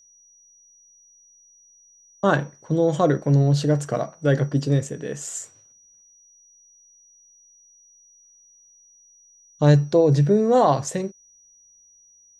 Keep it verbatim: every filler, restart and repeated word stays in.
はい。この春、このしがつから大学いちねん生です。あえっと、自分は専